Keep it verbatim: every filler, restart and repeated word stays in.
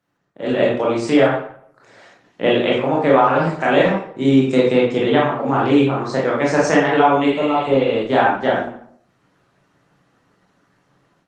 el, el policía, él es como que baja las escaleras y que, que quiere llamar como al hijo, no sé, creo que esa escena es la única en la que ya, ya.